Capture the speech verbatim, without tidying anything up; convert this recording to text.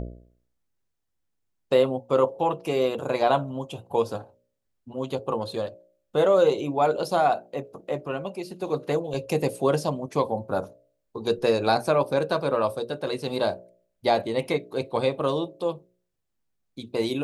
Temu, pero porque regalan muchas cosas, muchas promociones. Pero eh, igual, o sea, el, el problema que yo siento con Temu es que te fuerza mucho a comprar, porque te lanza la oferta, pero la oferta te la dice, mira, ya tienes que escoger productos y pedirlo